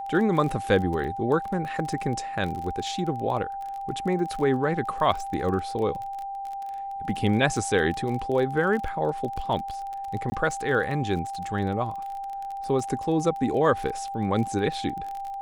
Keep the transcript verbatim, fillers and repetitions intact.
During the month of February, the workmen had to contend with a sheet of water, which made its way right across the outer soil. It became necessary to employ very powerful pumps and compressed air engines to drain it off, so as to close up the orifice from whence it issued.